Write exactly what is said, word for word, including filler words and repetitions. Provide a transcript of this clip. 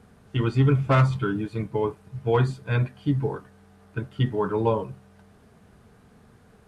He was even faster using both voice and keyboard than keyboard alone.